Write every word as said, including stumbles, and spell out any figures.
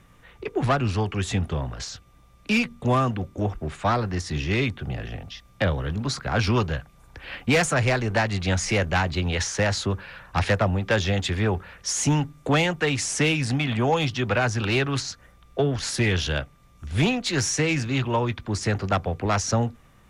e por vários outros sintomas. E quando o corpo fala desse jeito, minha gente, é hora de buscar ajuda. E essa realidade de ansiedade em excesso afeta muita gente, viu? cinquenta e seis milhões de brasileiros, ou seja, vinte e seis vírgula oito por cento da população